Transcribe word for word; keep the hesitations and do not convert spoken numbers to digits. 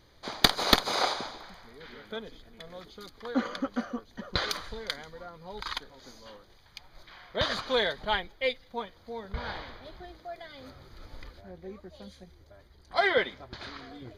You're finished. Unload truck clear. Clear. Hammer down holster. Red is clear. Time eight point four nine. eight point four nine. Leave or something. Are you ready?